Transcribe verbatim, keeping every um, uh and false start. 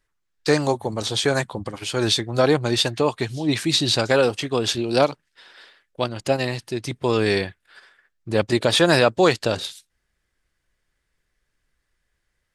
Tengo conversaciones con profesores secundarios, me dicen todos que es muy difícil sacar a los chicos del celular cuando están en este tipo de, de aplicaciones de apuestas.